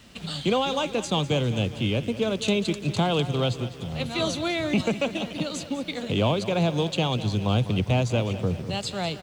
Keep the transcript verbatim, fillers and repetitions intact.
You know, I like that song better in that key. I think you ought to change it entirely for the rest of the time. It feels weird. It feels weird. Hey, you always got to have little challenges in life, and you pass that one perfectly. That's right.